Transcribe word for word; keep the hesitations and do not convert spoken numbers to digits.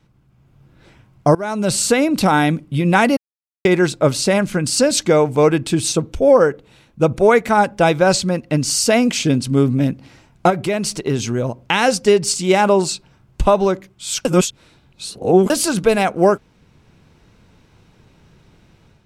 Around the same time, United Educators of San Francisco voted to support the boycott, divestment, and sanctions movement against Israel, as did Seattle's public schools. This has been at work